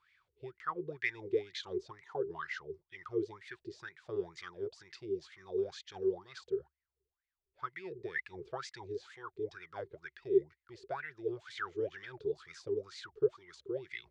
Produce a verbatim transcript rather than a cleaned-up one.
He had probably been engaged on some court-martial, imposing fifty-cent fines on absentees from the last General Muster. Howbeit Dick, in thrusting his fork into the back of the pig, bespattered the officers' regimentals with some of the superfluous gravy,